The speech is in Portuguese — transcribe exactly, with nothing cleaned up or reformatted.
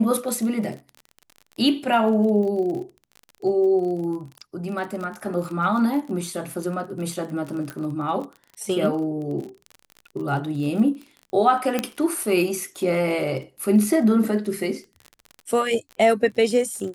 duas possibilidades. Ir para o, o, o de matemática normal, né? O mestrado, fazer o mestrado de matemática normal, Sim. que é o, o lado I E M, ou aquele que tu fez, que é... Foi no CEDU, não foi que tu fez? Foi, é o P P G cinco.